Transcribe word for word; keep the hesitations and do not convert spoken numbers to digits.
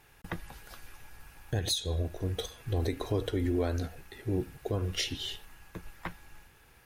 Elle se rencontre dans des grottes au Yunnan et au Guangxi.